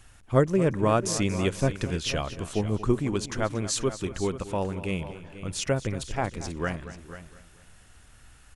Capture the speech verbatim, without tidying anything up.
Hardly had Rod seen the effect of his shot before Mokuki was traveling swiftly toward the fallen game, unstrapping his pack as he ran.